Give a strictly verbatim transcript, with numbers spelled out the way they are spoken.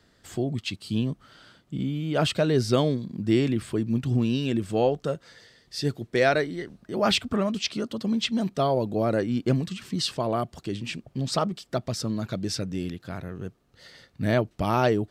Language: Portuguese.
Fogo, Tiquinho. E acho que a lesão dele foi muito ruim, ele volta, se recupera. E eu acho que o problema do Tiquinho é totalmente mental agora. E é muito difícil falar, porque a gente não sabe o que tá passando na cabeça dele, cara. Né? O pai, o